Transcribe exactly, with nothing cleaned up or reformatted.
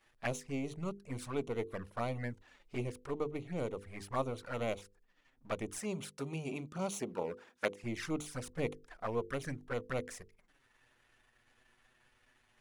As he is not in solitary confinement, he has probably heard of his mother's arrest, but it seems to me impossible that he should suspect our present perplexity.